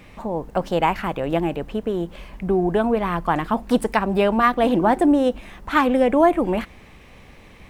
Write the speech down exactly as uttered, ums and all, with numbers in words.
โหโอเคได้ค่ะเดี๋ยวยังไงเดี๋ยวพี่ไปดูเรื่องเวลาก่อนนะคะกิจกรรมเยอะมากเลยเห็นว่าจะมีพายเรือด้วยถูกไหม